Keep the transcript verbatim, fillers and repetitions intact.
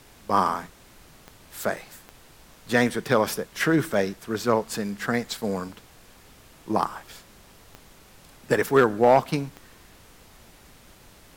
by faith. James would tell us that true faith results in transformed lives. That if we're walking